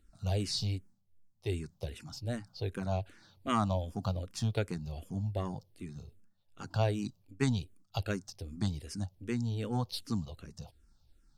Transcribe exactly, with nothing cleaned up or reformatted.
来市って言ったりしますね。それから、まあ、あの他の中華圏では本場をっていう赤い紅、赤いって言っても紅ですね。紅を包むと書いて